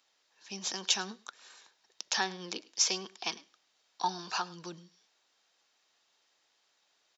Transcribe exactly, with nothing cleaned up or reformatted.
Vincent Cheng, Tan Lip Seng, and Ong Pang Boon.